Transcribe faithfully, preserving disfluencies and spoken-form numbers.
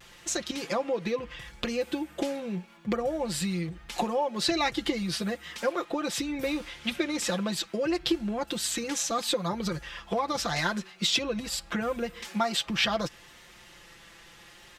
Esse aqui é o modelo preto com bronze, cromo, sei lá o que que é isso, né? É uma cor assim meio diferenciada, mas olha que moto sensacional, meus amigos. Rodas raiadas, estilo ali Scrambler, mais puxadas.